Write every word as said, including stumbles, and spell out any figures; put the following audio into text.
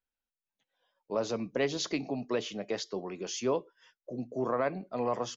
Les empreses que incompleixin aquesta obligació concorreran en la responsabilitat.